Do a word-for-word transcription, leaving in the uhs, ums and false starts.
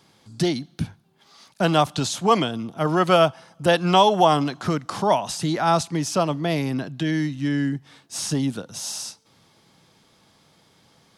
deep enough to swim in, a river that no one could cross. He asked me, Son of man, do you see this?